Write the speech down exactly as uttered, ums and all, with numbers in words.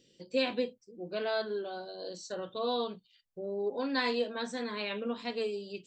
تعبت وجالها ال- السرطان، وقلنا هي مثلا هيعملوا حاجة